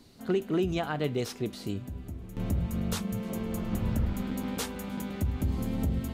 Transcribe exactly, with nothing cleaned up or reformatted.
Klik link yang ada di deskripsi.